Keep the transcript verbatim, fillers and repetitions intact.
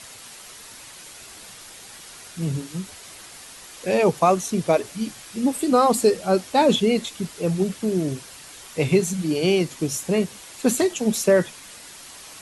Uhum. É, eu falo assim, cara, e, e no final, você, até a gente que é muito é resiliente com esse trem, você sente um certo